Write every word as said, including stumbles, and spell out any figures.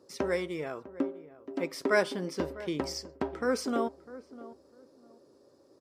Radio. Expressions of peace. Personal.